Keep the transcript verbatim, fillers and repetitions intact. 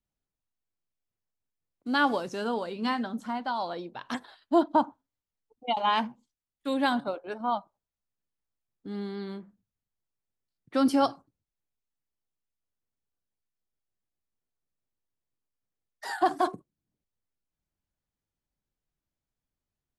那我觉得我应该能猜到了一把。也来，竖上手指头。嗯，中秋。